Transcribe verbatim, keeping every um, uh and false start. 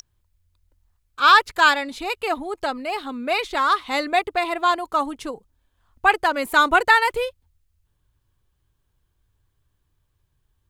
આ જ કારણ છે કે હું તમને હંમેશા હેલ્મેટ પહેરવાનું કહું છું, પણ તમે સાંભળતા નથી.